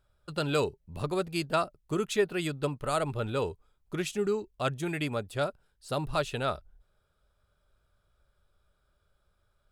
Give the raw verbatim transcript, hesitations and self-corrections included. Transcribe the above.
భారతంలో భగవద్గీత కురుక్షేత్ర యుద్ధం ప్రారంభంలో కృష్ణుడు, అర్జునుడి మధ్య సంభాషణ